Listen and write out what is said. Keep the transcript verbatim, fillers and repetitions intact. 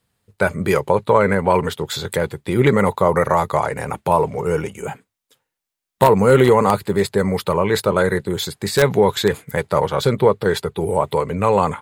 että biopolttoaineen valmistuksessa käytettiin ylimenokauden raaka-aineena palmuöljyä. Palmuöljy on aktivistien mustalla listalla erityisesti sen vuoksi, että osa sen tuottajista tuhoaa toiminnallaan